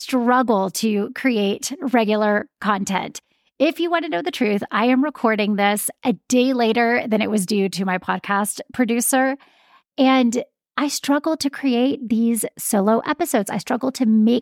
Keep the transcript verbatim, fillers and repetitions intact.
struggle to create regular content. If you want to know the truth, I am recording this a day later than it was due to my podcast producer. And I struggle to create these solo episodes. I struggle to make